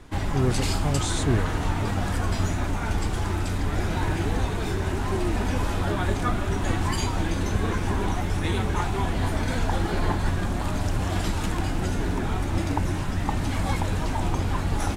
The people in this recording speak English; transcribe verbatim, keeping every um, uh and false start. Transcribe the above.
There was a connoisseur.